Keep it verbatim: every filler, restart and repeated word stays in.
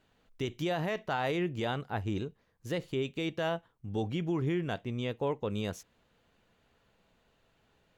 তেতিয়াহে তাইৰ জ্ঞান আহিল যে সেইকেইটা বগী বুঢ়ীৰ নাতিনীয়েকৰ কণী আছিল